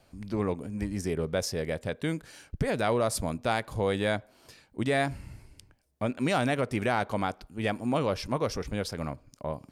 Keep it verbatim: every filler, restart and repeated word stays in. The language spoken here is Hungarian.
dolog, izéről beszélgethetünk. Például azt mondták, hogy ugye a, mi a negatív reálkamat, ugye magas, magasos Magyarországon a, a